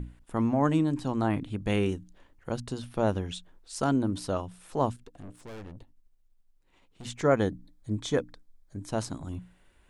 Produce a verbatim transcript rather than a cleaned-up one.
From morning until night he bathed, dressed his feathers, sunned himself, fluffed and flirted. He strutted and chipped incessantly.